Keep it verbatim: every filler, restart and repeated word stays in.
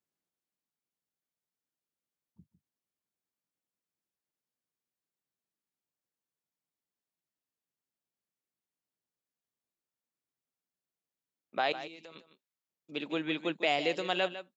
भाई ये तो बिल्कुल बिल्कुल, पहले तो मतलब